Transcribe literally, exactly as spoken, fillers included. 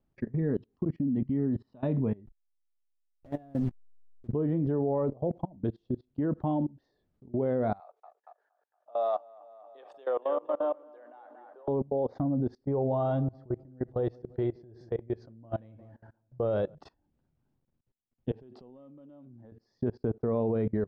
here, it's pushing the gears sideways. And the bushings are wore, the whole pump, it's just gear pumps wear out. Uh, if they're aluminum, they're not rebuildable. Some of the steel ones, we can replace the pieces, save you some money. But if it's aluminum, it's just a throwaway gear